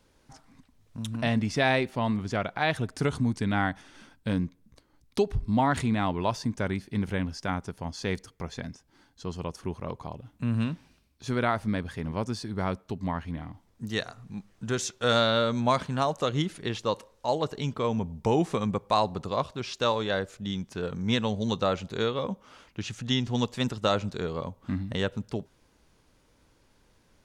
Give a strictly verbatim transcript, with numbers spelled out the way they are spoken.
Mm-hmm. En die zei van, we zouden eigenlijk terug moeten naar een topmarginaal belastingtarief in de Verenigde Staten van zeventig procent. Zoals we dat vroeger ook hadden. Mm-hmm. Zullen we daar even mee beginnen? Wat is überhaupt topmarginaal? Ja, dus uh, marginaal tarief is dat al het inkomen boven een bepaald bedrag... dus stel jij verdient uh, meer dan honderdduizend euro... dus je verdient honderdtwintigduizend euro... Mm-hmm. en je hebt een top